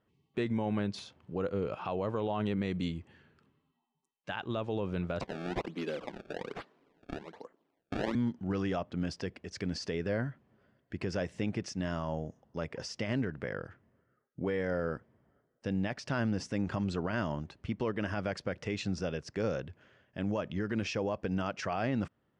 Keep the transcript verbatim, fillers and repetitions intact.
big moments, what, uh, however long it may be, that level of investment needs to be there on the court. On the court. I'm really optimistic it's going to stay there because I think it's now like a standard bearer where the next time this thing comes around, people are going to have expectations that it's good. And what, you're going to show up and not try in the